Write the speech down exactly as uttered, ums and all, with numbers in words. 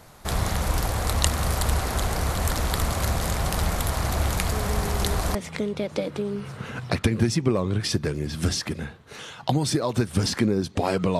Wiskunde te doen. Ek dink dis die belangrikste ding is wiskunde. Almal sê altyd wiskunde is baie belangrik.